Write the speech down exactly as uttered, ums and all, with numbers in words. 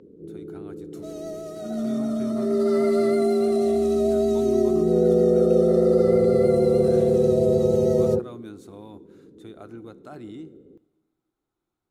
저희 강아지 두 조용조용하게 살아오면서 저희 아들과 딸이